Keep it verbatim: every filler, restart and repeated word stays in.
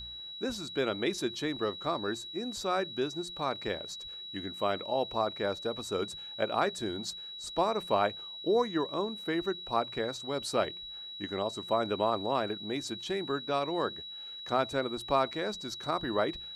This has been a Mesa Chamber of Commerce Inside Business podcast. You can find all podcast episodes at iTunes, Spotify, or your own favorite podcast website. You can also find them online at mesa chamber dot org. Content of this podcast is copyright